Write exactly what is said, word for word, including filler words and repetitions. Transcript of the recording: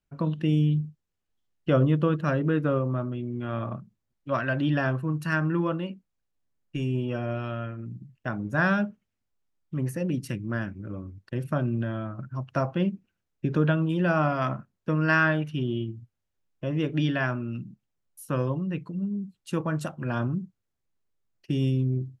công ty kiểu như tôi thấy bây giờ mà mình ờ, gọi là đi làm full time luôn ấy thì ờ, cảm giác mình sẽ bị chểnh mảng ở cái phần ờ, học tập ấy. Thì tôi đang nghĩ là tương lai thì cái việc đi làm sớm thì cũng chưa quan trọng lắm, thì